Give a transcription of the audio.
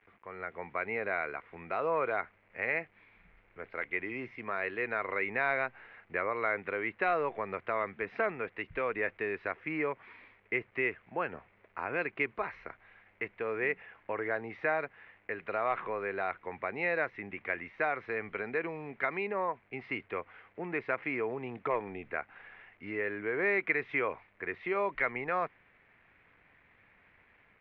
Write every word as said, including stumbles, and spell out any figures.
con la compañera, la fundadora, ¿eh? nuestra queridísima Elena Reinaga, de haberla entrevistado cuando estaba empezando esta historia, este desafío, este, bueno, a ver qué pasa, esto de organizar el trabajo de las compañeras, sindicalizarse, emprender un camino, insisto, un desafío, una incógnita. Y el bebé creció, creció, caminó,